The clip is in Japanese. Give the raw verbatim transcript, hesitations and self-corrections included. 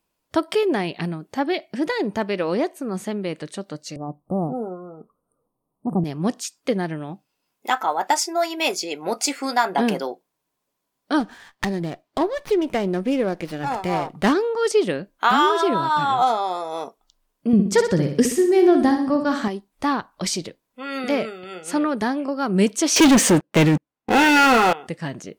溶けない、あの、食べ、普段食べるおやつのせんべいとちょっと違って、うんうん、なんかね、もちってなるの？なんか私のイメージ、もち風なんだけど。うん。うん、あのね、お餅みたいに伸びるわけじゃなくて、うんうん、団子汁団子汁わかる？うん、ちょっとね、薄めの団子が入ったお汁。うんうんうん、で、その団子がめっちゃ汁吸ってるって感じ。